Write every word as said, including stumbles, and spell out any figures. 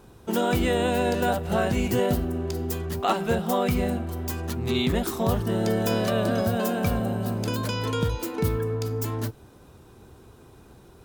نای لب پریده قهوه های نیمه خورده